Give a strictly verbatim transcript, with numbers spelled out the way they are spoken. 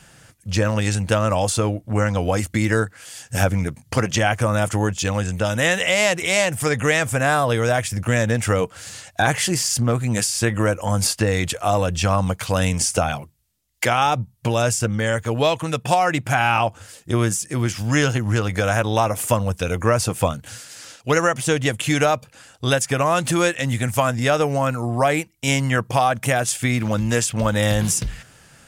generally isn't done. Also, wearing a wife beater, having to put a jacket on afterwards generally isn't done. And and and for the grand finale, or actually the grand intro, actually smoking a cigarette on stage a la John McClane style. God bless America. Welcome to the party, pal. It was it was really, really good. I had a lot of fun with it, aggressive fun. Whatever episode you have queued up, let's get on to it. And you can find the other one right in your podcast feed when this one ends.